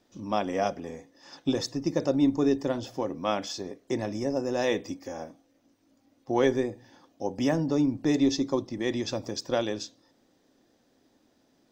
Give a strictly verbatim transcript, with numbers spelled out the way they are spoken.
Maleable, la estética también puede transformarse en aliada de la ética. Puede, obviando imperios y cautiverios ancestrales,